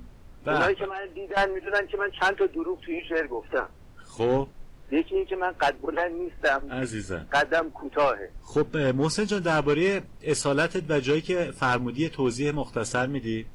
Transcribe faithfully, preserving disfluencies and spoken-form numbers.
اونایی که من دیدن میدونن که من چند تا دروغ تو این شعر گفتم. خب یکی این که من قد بلند نیستم عزیزم، قدم کوتاهه. خب محسن جان درباره اصالتت و جایی که فرمودی توضیح مختصر میدی؟